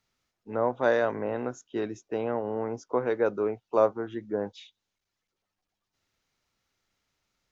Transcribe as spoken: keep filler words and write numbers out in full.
Não vai a menos que eles tenham um escorregador inflável gigante.